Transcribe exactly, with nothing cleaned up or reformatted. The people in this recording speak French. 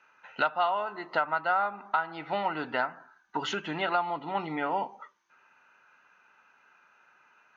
La parole est à Madame Anne-Yvonne Le Dain pour soutenir l'amendement numéro